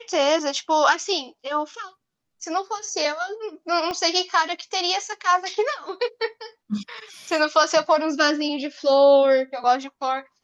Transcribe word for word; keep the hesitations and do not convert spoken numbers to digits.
certeza. Tipo, assim, eu falo, se não fosse eu, eu não não sei que cara que teria essa casa aqui, não. Se não fosse eu pôr uns vasinhos de flor, que eu gosto de flor.